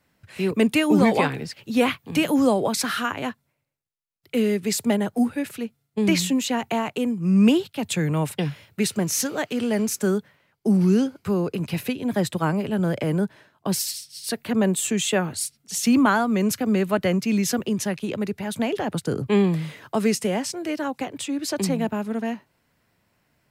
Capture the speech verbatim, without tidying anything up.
Det er Men derudover, ja, derudover så har jeg, øh, hvis man er uhøflig, mm. det synes jeg er en mega turn-off. Ja. Hvis man sidder et eller andet sted ude på en café, en restaurant eller noget andet, og så kan man, synes jeg, sige meget om mennesker med, hvordan de ligesom interagerer med det personale, der er på stedet. Mm. Og hvis det er sådan lidt arrogant type, så tænker mm. jeg bare, ved du hvad,